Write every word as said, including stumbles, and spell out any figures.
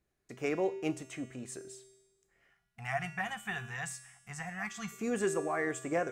the cable into two pieces. An added benefit of this is that it actually fuses the wires together.